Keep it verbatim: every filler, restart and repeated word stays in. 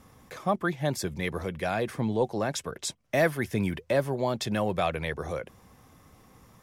Comprehensive neighborhood guide from local experts. Everything you'd ever want to know about a neighborhood.